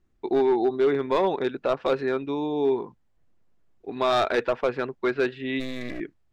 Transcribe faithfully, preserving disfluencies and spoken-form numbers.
O, o meu irmão, ele tá fazendo uma. Ele tá fazendo coisa de